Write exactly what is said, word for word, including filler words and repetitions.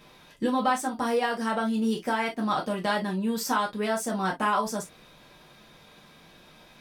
Lumabas ang pahayag habang hinihikayat ng mga otoridad ng New South Wales sa mga tao sa